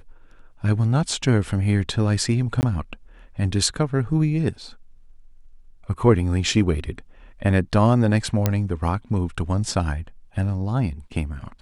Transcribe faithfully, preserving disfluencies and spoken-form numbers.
I will not stir from here till I see him come out, and discover who he is." Accordingly she waited, and at dawn the next morning the rock moved to one side, and a lion came out.